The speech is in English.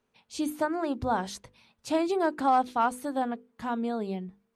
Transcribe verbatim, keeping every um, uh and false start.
She suddenly blushed, changing her colour faster than a chameleon.